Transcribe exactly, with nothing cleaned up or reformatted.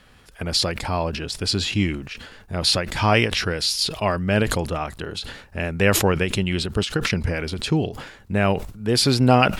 and a psychologist. This is huge. Now, psychiatrists are medical doctors, and therefore they can use a prescription pad as a tool. Now, this is not